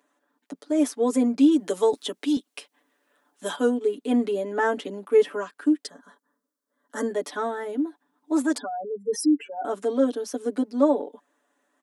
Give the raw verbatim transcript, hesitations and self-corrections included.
The place was indeed the Vulture Peak, the holy Indian mountain Gridhrakuta, and the time was the time of the Sutra of the Lotus of the Good Law.